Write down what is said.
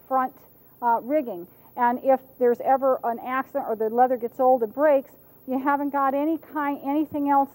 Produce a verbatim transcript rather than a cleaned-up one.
front uh, rigging. And if there's ever an accident or the leather gets old and breaks, you haven't got any kind, anything else